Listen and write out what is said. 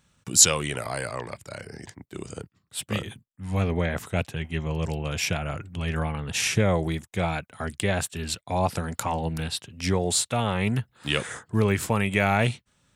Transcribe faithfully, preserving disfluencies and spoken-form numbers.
So, you know, I, I don't know if that had anything to do with it. But, by the way, I forgot to give a little uh, shout out later on on the show. We've got our guest is author and columnist Joel Stein. Yep. Really funny guy.